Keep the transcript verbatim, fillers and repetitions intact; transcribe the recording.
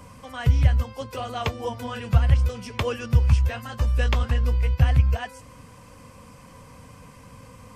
Maria não controla o hormônio, várias estão de olho no esperma do fenômeno. Quem tá ligado